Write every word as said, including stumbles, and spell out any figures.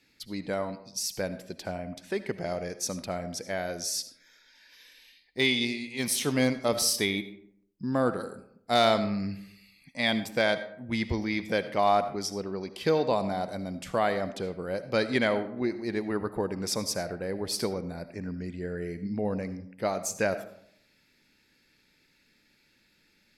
We don't spend the time to think about it sometimes as a instrument of state murder. Um, and that we believe that God was literally killed on that and then triumphed over it. But, you know, we, it, we're recording this on Saturday. We're still in that intermediary mourning God's death